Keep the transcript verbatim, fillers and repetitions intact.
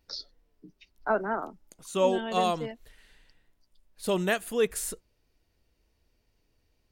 Oh no. So no, um, so Netflix